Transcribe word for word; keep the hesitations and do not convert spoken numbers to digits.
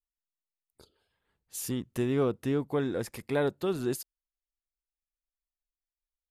Sí, te digo, te digo cuál, es que claro, todos estos